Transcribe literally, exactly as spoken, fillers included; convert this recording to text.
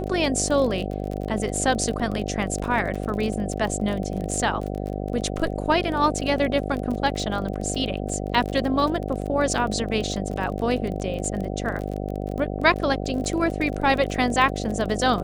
simply and solely, as it subsequently transpired for reasons best known to himself, which put quite an altogether different complexion on the proceedings, after the moment before his observations about boyhood days and the turf, re- recollecting two or three private transactions of his own,